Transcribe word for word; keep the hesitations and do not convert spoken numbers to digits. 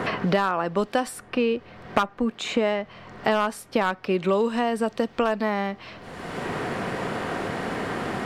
Dále botasky, papuče, elasťáky dlouhé zateplené,